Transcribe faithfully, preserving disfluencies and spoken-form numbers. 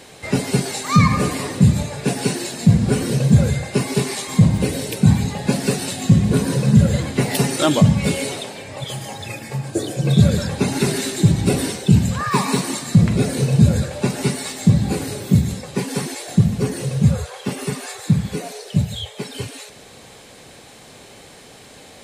Nampak?